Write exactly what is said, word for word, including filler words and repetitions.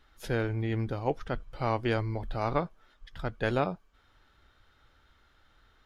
Zählen neben der Hauptstadt Pavia Mortara, Stradella